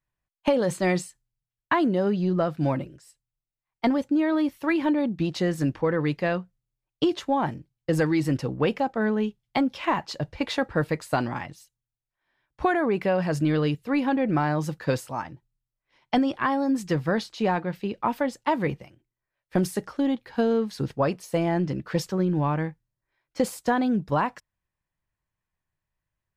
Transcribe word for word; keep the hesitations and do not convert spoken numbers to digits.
Hey listeners, I know you love mornings. And with nearly three hundred beaches in Puerto Rico, each one is a reason to wake up early and catch a picture-perfect sunrise. Puerto Rico has nearly three hundred miles of coastline, and the island's diverse geography offers everything from secluded coves with white sand and crystalline water to stunning black